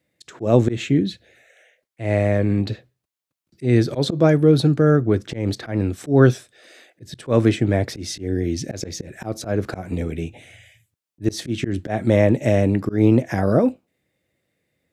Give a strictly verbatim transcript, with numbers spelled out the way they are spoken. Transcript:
twelve issues, and is also by Rosenberg with James Tynion the fourth. It's a twelve-issue maxi series, as I said, outside of continuity. This features Batman and Green Arrow.